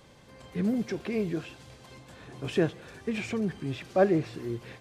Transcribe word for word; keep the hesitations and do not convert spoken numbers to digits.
Es mucho que ellos, o sea, ellos son mis principales eh,